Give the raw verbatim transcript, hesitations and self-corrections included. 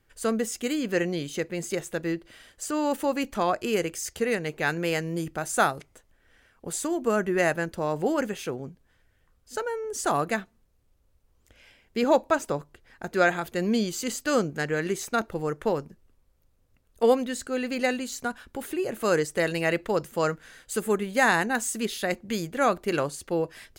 som beskriver Nyköpings gästabud så får vi ta Eriks krönikan med en nypa salt. Och så bör du även ta vår version, som en saga. Vi hoppas dock att du har haft en mysig stund när du har lyssnat på vår podd. Om du skulle vilja lyssna på fler föreställningar i poddform så får du gärna swisha ett bidrag till oss på